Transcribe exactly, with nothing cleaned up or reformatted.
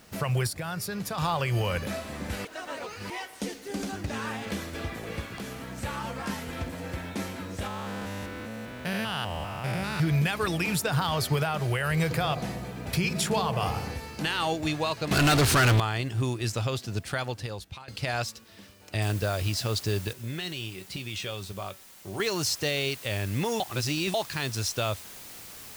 From Wisconsin to Hollywood. Who never leaves the house without wearing a cup, Pete Schwaba. Now we welcome another friend of mine who is the host of the Travel Tales podcast, and uh, he's hosted many T V shows about real estate and movies, all kinds of stuff.